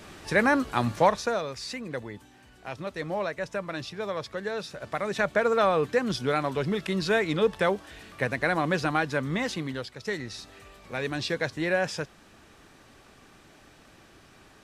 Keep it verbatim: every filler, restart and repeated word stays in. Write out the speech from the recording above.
Serenen amb força el cinc de vuit. Es nota molt aquesta embranxida de les colles per no deixar perdre el temps durant el dos mil quinze i no dubteu que tancarem el mes de maig amb més i millors castells. La dimensió castellera